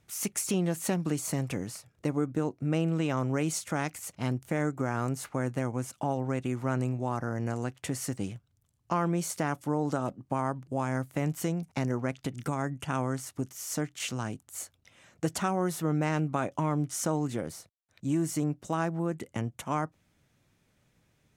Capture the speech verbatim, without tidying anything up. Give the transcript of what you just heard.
sixteen assembly centers. They were built mainly on racetracks and fairgrounds where there was already running water and electricity. Army staff rolled out barbed wire fencing and erected guard towers with searchlights. The towers were manned by armed soldiers, using plywood and tarp.